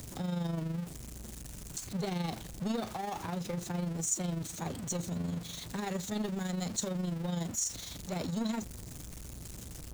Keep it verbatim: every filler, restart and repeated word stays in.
um, that we are all out here fighting the same fight differently. I had a friend of mine that told me once that you have